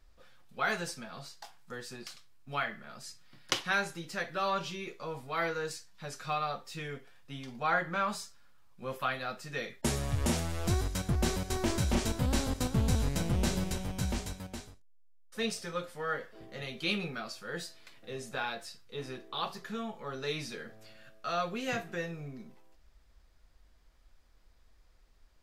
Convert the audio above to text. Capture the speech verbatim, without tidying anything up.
wireless mouse versus wired mouse. As the technology of wireless has caught up to the wired mouse, we'll find out today. Things to look for in a gaming mouse first is that, is it optical or laser? Uh, we have been